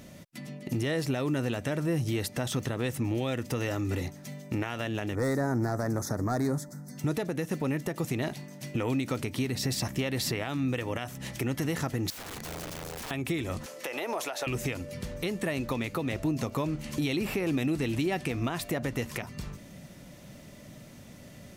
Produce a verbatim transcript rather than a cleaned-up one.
Ya es la una de la tarde y estás otra vez muerto de hambre. Nada en la nevera, nada en los armarios. No te apetece ponerte a cocinar. Lo único que quieres es saciar ese hambre voraz que no te deja pensar. Tranquilo, tenemos la solución. Entra en comecome punto com y elige el menú del día que más te apetezca.